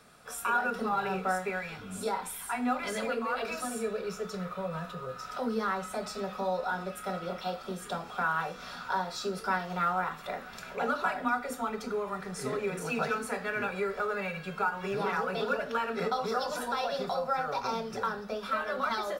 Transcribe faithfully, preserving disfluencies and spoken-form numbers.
out of body experience. Yes. I noticed. And then wait, wait, I just want to hear what you said to Nicole afterwards. Oh yeah, I said to Nicole, um, it's gonna be okay. Please don't cry. Uh, she was crying an hour after. It looked like Marcus wanted to go over and console you, and Steve like Jones said, no, no, no, you're eliminated. You've got to leave yeah, now. Like, you wouldn't let him go. Oh, he was fighting over at the end. Um, they had him held.